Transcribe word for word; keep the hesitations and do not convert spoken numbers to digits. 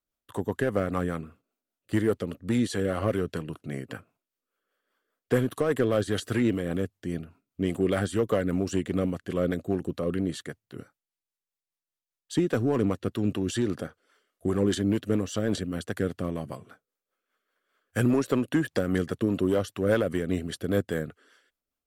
koko kevään ajan, kirjoittanut biisejä ja harjoitellut niitä. Tehnyt kaikenlaisia striimejä nettiin, niin kuin lähes jokainen musiikin ammattilainen kulkutaudin iskettyä. Siitä huolimatta tuntui siltä, kuin olisin nyt menossa ensimmäistä kertaa lavalle. En muistanut yhtään, miltä tuntui astua elävien ihmisten eteen,